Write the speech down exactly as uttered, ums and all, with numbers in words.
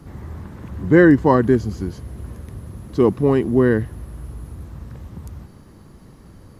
very far distances to a point where